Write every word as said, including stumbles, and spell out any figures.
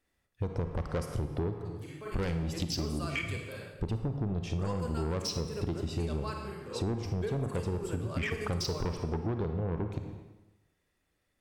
Это подкаст True Talk про инвестиции в будущее. Потихоньку начинаем выбиваться в третий сезон. Сегодняшнюю тему хотел обсудить еще в конце прошлого года, но руки